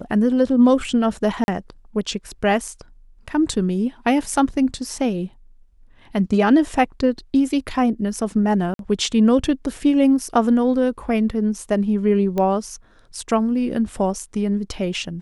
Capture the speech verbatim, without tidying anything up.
and a little motion of the head, which expressed, "Come to me, I have something to say," and the unaffected, easy kindness of manner which denoted the feelings of an older acquaintance than he really was, strongly enforced the invitation.